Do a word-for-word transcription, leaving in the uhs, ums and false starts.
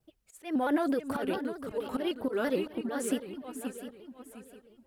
ସେ ମନ ଦୁଃଖରେ ପୋଖରୀ କୂଳରେ ବସି